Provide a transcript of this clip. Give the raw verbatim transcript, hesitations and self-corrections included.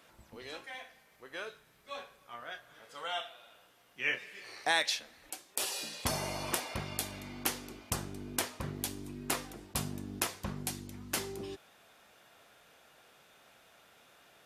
We good? Okay. We're good? Good. All right. That's a wrap. Yeah. Action.